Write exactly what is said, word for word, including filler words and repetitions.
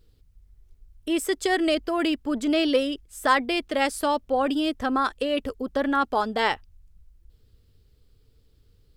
इस झरने धोड़ी पुज्जने लेई साड्डे त्रै सौ पौड़ियें थमां हेठ उतरना पौंदा ऐ।